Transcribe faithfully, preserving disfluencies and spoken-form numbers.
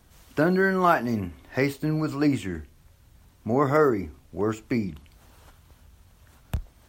Thunder and lightning, hasten with leisure. More hurry, worse speed.